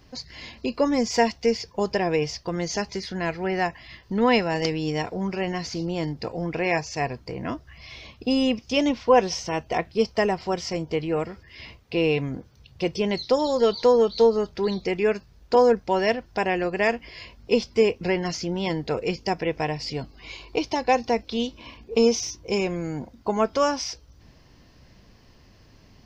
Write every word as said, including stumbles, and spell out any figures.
y comenzaste otra vez, comenzaste una rueda nueva de vida, un renacimiento, un rehacerte, ¿no? Y tiene fuerza, aquí está la fuerza interior que, que tiene todo, todo, todo tu interior, todo el poder para lograr este renacimiento, esta preparación. Esta carta aquí es eh, como todas